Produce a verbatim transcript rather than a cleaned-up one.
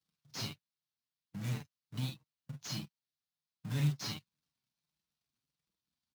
ち、ぐりち、ぐりち